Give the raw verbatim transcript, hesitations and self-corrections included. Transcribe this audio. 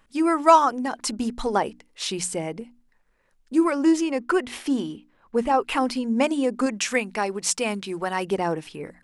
"You are wrong not to be polite," she said. "You are losing a good fee. Without counting many a good drink I would stand you when I get out of here."